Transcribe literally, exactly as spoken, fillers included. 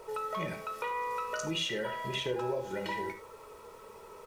Yeah, we share. We share the love around here.